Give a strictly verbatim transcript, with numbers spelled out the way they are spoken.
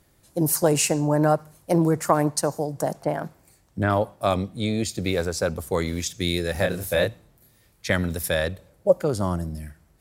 inflation went up, and we're trying to hold that down. Now, um, you used to be, as I said before, you used to be the head of the Fed, chairman of the Fed. What goes on in there?